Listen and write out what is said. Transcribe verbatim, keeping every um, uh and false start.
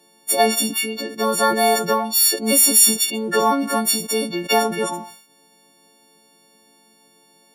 L'altitude dans un air dense nécessite une grande quantité de carburant.